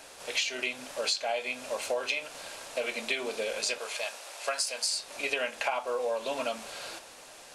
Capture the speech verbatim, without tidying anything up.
extruding or skiving or forging that we can do with a, a zipper fin. For instance, either in copper or aluminum,